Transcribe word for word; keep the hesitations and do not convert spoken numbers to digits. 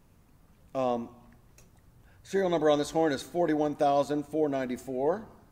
Um, serial number on this horn is forty-one thousand four hundred ninety-four.